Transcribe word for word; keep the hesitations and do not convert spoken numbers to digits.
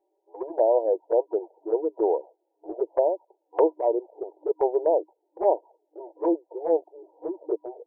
Blue Nile has something still adore. Is it fast? Most items can ship overnight. Plus, enjoy guaranteed free shipping